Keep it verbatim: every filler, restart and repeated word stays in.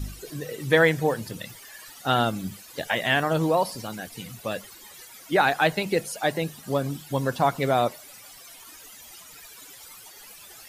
very important to me. Um, I, and I don't know who else is on that team, but yeah, I, I think it's, I think when, when we're talking about